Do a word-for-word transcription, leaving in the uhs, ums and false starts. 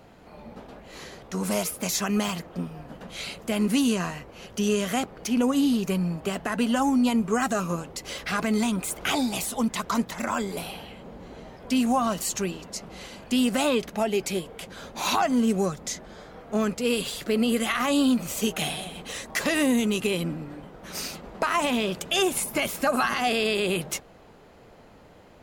Du wirst es schon merken. Denn wir, die Reptiloiden der Babylonian Brotherhood, haben längst alles unter Kontrolle. Die Wall Street, die Weltpolitik, Hollywood. Und ich bin ihre einzige Königin. Bald ist es soweit.